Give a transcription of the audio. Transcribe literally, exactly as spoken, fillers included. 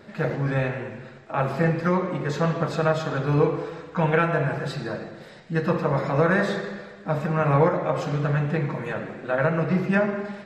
que acuden al centro y que son personas sobre todo con grandes necesidades. Y estos trabajadores hacen una labor absolutamente encomiable. La gran noticia